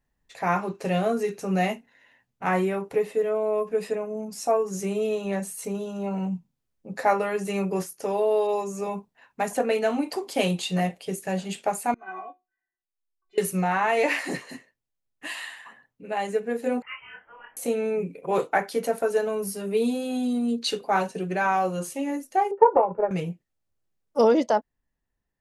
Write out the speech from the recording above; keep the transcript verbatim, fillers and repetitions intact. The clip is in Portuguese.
carro, trânsito, né? Aí eu prefiro, eu prefiro um solzinho, assim, um, um calorzinho gostoso, mas também não muito quente, né? Porque senão a gente passa mal, desmaia. Mas eu prefiro um assim, o- aqui tá fazendo uns vinte e quatro graus, assim, tá, tá bom pra mim. Hoje tá